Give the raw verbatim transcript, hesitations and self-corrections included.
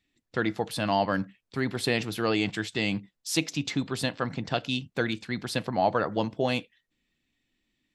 thirty-four percent Auburn. Three percentage was really interesting. sixty-two percent from Kentucky, thirty-three percent from Auburn at one point.